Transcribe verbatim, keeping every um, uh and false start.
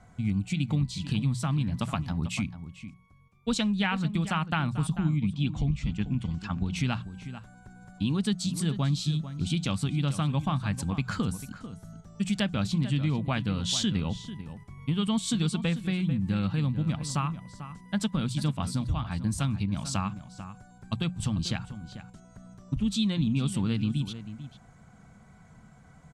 远距离攻击可以用上面两招反弹回去，或像压着丢炸弹或是护宇履地的空拳就那种弹不回去啦。因为这机制的关系，有些角色遇到上个幻海只会被克死。最具代表性的就是六怪的噬流，原作中噬流是被飞影的黑龙波秒杀，但这款游戏中法师用幻海跟伤影可以秒杀。哦，对，补充一下，辅助技能里面有所谓的灵力体。